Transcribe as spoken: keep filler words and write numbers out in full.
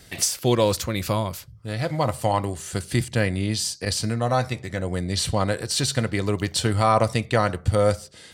It's four dollars twenty-five. Yeah, they haven't won a final for fifteen years, Essendon. I don't think they're going to win this one. It's just going to be a little bit too hard. I think going to Perth,